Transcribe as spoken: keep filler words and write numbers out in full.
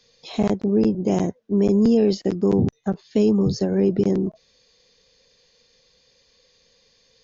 had read that, many years ago, a famous Arabian